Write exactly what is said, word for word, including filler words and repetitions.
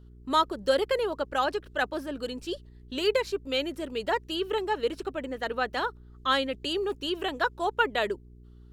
మాకు దొరకని ఒక ప్రాజెక్ట్ ప్రపోజల్ గురించి లీడర్షిప్ మేనేజర్ మీద తీవ్రంగా విరుచుకుపడిన తరువాత ఆయన టీంను తీవ్రంగా కోప్పడ్డాడు.